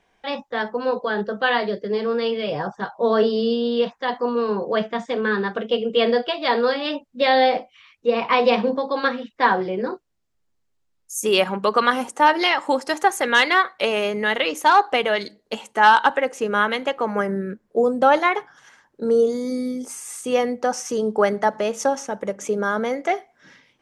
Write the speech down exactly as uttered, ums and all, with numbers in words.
Está como cuánto para yo tener una idea, o sea, hoy está como, o esta semana, porque entiendo que ya no es, ya, ya allá es un poco más estable, ¿no? Sí, es un poco más estable. Justo esta semana eh, no he revisado, pero el- está aproximadamente como en un dólar, mil ciento cincuenta pesos aproximadamente.